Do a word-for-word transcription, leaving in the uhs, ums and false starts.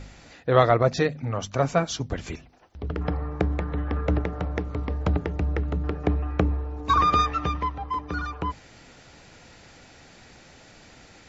Eva Galvache nos traza su perfil.